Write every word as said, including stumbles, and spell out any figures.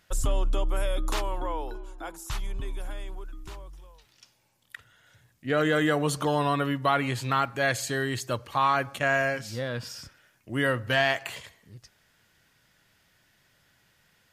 So dope and had cornrow. I can see you nigga hang with the door closed. Yo, yo, yo, what's going on, everybody? It's Not That Serious, the podcast. Yes. We are back.